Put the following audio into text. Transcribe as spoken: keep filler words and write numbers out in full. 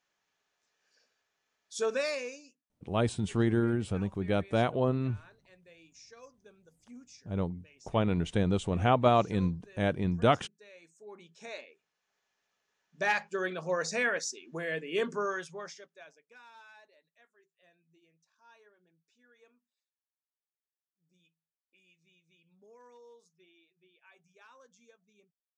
So they... License readers, I think we got that one. And they showed them the future. I don't basically quite understand this one. How about in at induction? forty K, back during the Horus Heresy, where the emperor is worshipped as a god, and every and the entire imperium, the the the morals, the the ideology of the